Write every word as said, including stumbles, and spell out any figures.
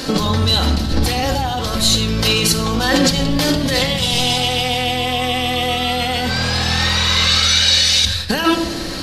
보면 대답 없이 미소만 짓는데